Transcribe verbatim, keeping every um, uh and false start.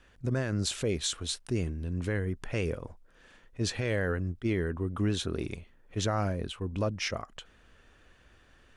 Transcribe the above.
The man's face was thin and very pale. His hair and beard were grizzly. His eyes were bloodshot.